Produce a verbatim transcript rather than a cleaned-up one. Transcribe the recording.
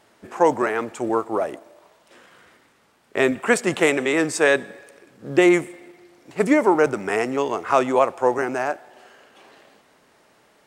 programmed to work right. And Christy came to me and said, Dave, have you ever read the manual on how you ought to program that?